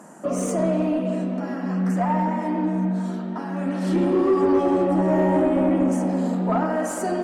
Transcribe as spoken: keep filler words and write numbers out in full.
Say back then our universe wasn't